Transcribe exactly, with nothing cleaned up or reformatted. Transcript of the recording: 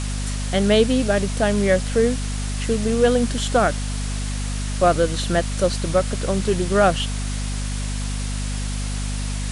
And maybe by the time we are through, she'll be willing to start. Father De Smet tossed the bucket onto the grass.